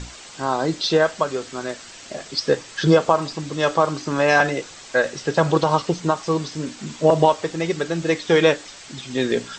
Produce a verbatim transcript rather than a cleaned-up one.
Ha, hiç şey yapma diyorsun hani e, işte şunu yapar mısın bunu yapar mısın veya yani e, işte sen burada haklısın haksız mısın o muhabbetine girmeden direkt söyle düşünce diyor.